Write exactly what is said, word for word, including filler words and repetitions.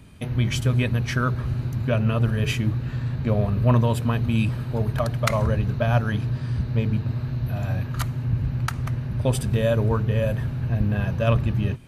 You're still getting a chirp. You've got another issue going. One of those might be what we talked about already, the battery maybe uh, close to dead or dead, and uh, that'll give you